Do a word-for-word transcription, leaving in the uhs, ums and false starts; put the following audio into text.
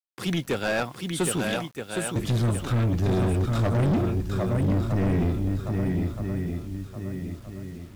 Prix littéraire, prix littéraire, se souvient, se souvient. J'étais en train de travailler, travailler,